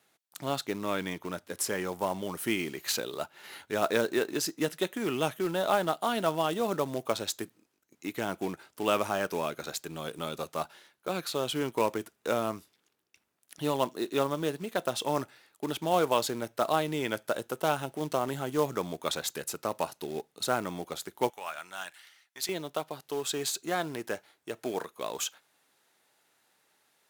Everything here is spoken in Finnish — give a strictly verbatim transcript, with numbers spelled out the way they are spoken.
laskin noin niin kuin, että, että se ei ole vaan mun fiiliksellä. Ja, ja, ja, ja, ja kyllä, kyllä ne aina, aina vaan johdonmukaisesti ikään kuin tulee vähän etuaikaisesti noi, noi tota, kahdeksan synkoopit, ähm, jolloin, jolloin mä mietin, mikä tässä on, kunnes mä oivalsin, että ai niin, että, että tämähän kun tää on ihan johdonmukaisesti, että se tapahtuu säännönmukaisesti koko ajan näin, niin siinä on tapahtuu siis jännite ja purkaus.